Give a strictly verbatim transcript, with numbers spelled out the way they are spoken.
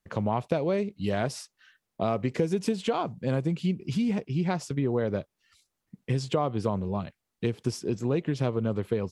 come off that way? Yes, uh, because it's his job. And I think he he he has to be aware that his job is on the line. If the, if the Lakers have another failed